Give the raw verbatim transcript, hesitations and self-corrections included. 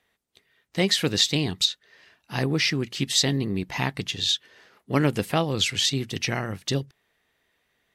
Thanks for the stamps. I wish you would keep sending me packages. One of the fellows received a jar of dill